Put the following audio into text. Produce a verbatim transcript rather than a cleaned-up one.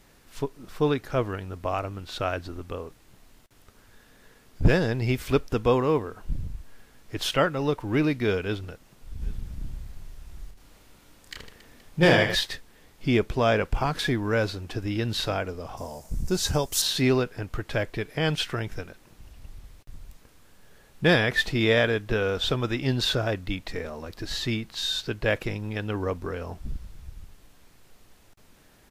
fu fully covering the bottom and sides of the boat. Then he flipped the boat over. It's starting to look really good, isn't it? Next, he applied epoxy resin to the inside of the hull. This helps seal it and protect it and strengthen it. Next, he added uh, some of the inside detail, like the seats, the decking, and the rub rail.